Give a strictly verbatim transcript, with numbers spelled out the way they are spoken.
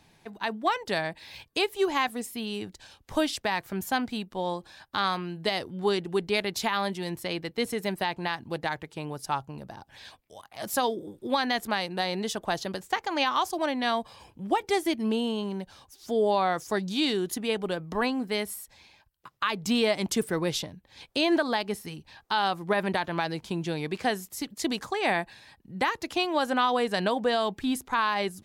I wonder if you have received pushback from some people um, that would, would dare to challenge you and say that this is, in fact, not what Doctor King was talking about. So, one, that's my, my initial question. But secondly, I also want to know, what does it mean for for you to be able to bring this idea into fruition in the legacy of Reverend Doctor Martin Luther King Junior? Because to, to be clear, Doctor King wasn't always a Nobel Peace Prize